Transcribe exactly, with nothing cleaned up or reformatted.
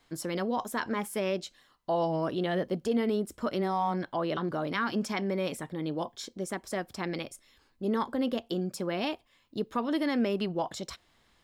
answering a WhatsApp message, or, you know, that the dinner needs putting on, or you're, I'm going out in ten minutes, I can only watch this episode for ten minutes. You're not going to get into it. You're probably going to maybe watch a